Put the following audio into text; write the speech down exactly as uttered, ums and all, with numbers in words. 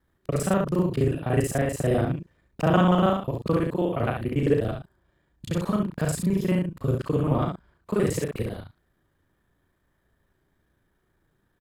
ᱯᱨᱚᱥᱟᱫ ᱫᱚ ᱜᱮᱞ ᱟᱨᱮ ᱥᱟᱭ ᱥᱟᱭᱟᱝ ᱛᱟᱞᱟᱢᱟᱞᱟ ᱚᱠᱛᱚ ᱨᱮᱠᱚ ᱟᱲᱟᱜ ᱜᱤᱰᱤ ᱞᱮᱫᱟ, ᱡᱚᱠᱷᱚᱱ ᱠᱟᱥᱢᱤᱨ ᱨᱮᱱ ᱯᱷᱟᱹᱫ ᱠᱚ ᱱᱚᱣᱟ ᱠᱚ ᱮᱥᱮᱫ ᱠᱮᱫᱟ।